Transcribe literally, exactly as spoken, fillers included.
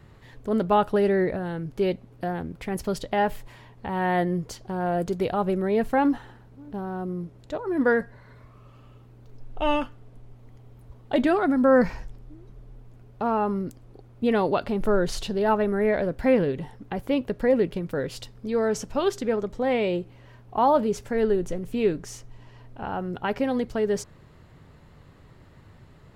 The one that Bach later um, did um, transposed to F and uh, did the Ave Maria from. Um, don't remember. Uh, I don't remember, um, you know, what came first, the Ave Maria or the Prelude. I think the Prelude came first. You are supposed to be able to play all of these preludes and fugues. Um, I can only play this